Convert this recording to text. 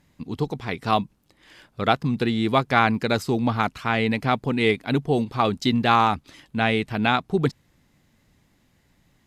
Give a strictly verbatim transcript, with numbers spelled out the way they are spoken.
อุทกภัยครับรัฐมนตรีว่าการกระทรวงมหาดไทยนะครับพลเอกอนุพงษ์เผ่าจินดาในฐานะผู้บัญ